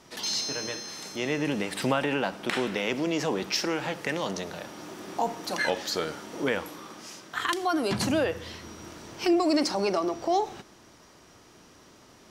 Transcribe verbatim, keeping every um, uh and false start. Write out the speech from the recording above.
그러면 얘네들을 네, 두 마리를 놔두고 네 분이서 외출을 할 때는 언젠가요? 없죠. 없어요. 왜요? 한 번은 외출을 행복이는 저기 넣어놓고